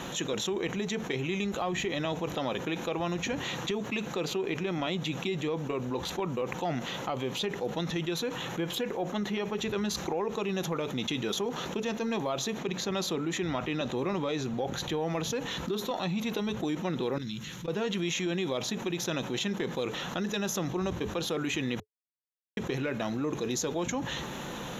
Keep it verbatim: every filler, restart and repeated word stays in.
શું કરશો એટલે જે પહેલી લિંક આવશે એના ઉપર તમારે ક્લિક કરવાનું છે। જેવું ક્લિક કરશો એટલે my GK job dot blogspot dot com આ વેબસાઇટ ઓપન થઈ જશે। વેબસાઇટ ઓપન થયા પછી તમે સ્ક્રોલ કરીને થોડાક નીચે જશો તો ત્યાં તમને વાર્ષિક પરીક્ષાના સોલ્યુશન માટેના ધોરણ વાઇઝ બોક્સ જોવા મળશે। દોસ્તો અહીંથી તમે કોઈ પણ ધોરણની બધા જ વિષયોની વાર્ષિક પરીક્ષાના ક્વેશ્ચન પેપર અને તેના સંપૂર્ણ પેપર સોલ્યુશનની પહેલાં ડાઉનલોડ કરી શકો છો।